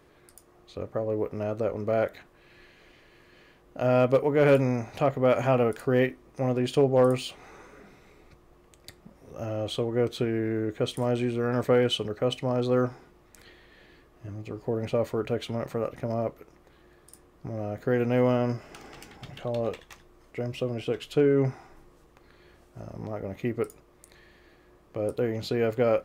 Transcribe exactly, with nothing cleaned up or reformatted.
So I probably wouldn't add that one back. Uh, but we'll go ahead and talk about how to create one of these toolbars. Uh, so we'll go to Customize User Interface under Customize there. And with the recording software, it takes a minute for that to come up. I'm going to create a new one. Call it James seventy-six two. Uh, I'm not going to keep it. But there you can see I've got